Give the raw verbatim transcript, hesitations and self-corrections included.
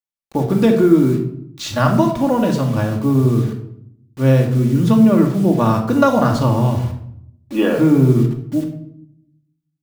어, 근데 그, 지난번 토론에서인가요? 그, 왜 그 윤석열 후보가 끝나고 나서, 예. 그,